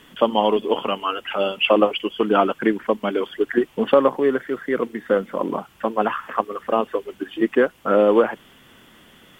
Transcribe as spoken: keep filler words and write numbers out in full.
فما عروض أخرى معناتها إن شاء الله باش توصل لي على قريب وفما اللي وصلت لي، وإن شاء الله خويا اللي فيه خير ربي يسهل إن شاء الله. فما لحقها من فرنسا ومن بلجيكا، آه واحد